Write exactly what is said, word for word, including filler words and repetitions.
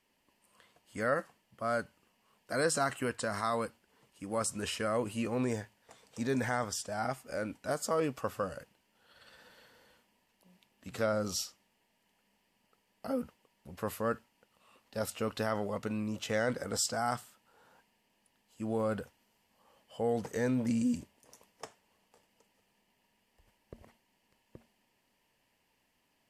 here, but that is accurate to how it he was in the show. He only he didn't have a staff, and that's how you prefer it. Because I would, would prefer Deathstroke to have a weapon in each hand and a staff he would hold in the